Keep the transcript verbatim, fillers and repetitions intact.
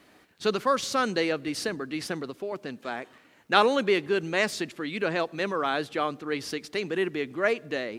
So the first Sunday of December, December the fourth, in fact, not only be a good message for you to help memorize John three sixteen, but it'll be a great day